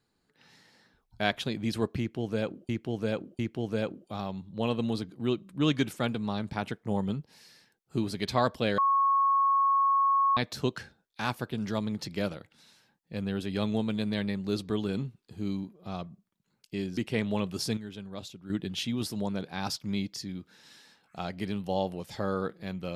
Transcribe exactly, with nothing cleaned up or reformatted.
Actually, these were people that people that people that um, one of them was a really really good friend of mine, Patrick Norman, who was a guitar player. I took African drumming together, and there was a young woman in there named Liz Berlin who uh, is became one of the singers in Rusted Root, and she was the one that asked me to uh, get involved with her and the